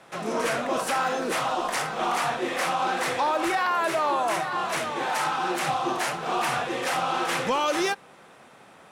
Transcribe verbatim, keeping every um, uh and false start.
نور مسلح عالی اعلی والی